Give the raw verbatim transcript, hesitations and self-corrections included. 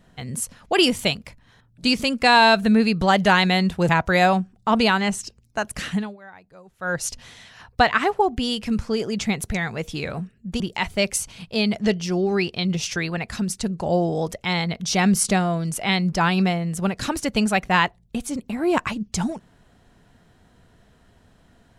What do you think? Do you think of the movie Blood Diamond with DiCaprio? I'll be honest, that's kind of where I go first. But I will be completely transparent with you. The ethics in the jewelry industry when it comes to gold and gemstones and diamonds, when it comes to things like that, it's an area I don't